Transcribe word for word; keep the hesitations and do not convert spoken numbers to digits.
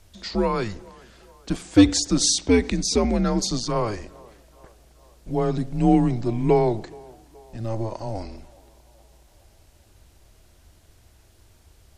Try to fix the speck in someone else's eye while ignoring the log in our own.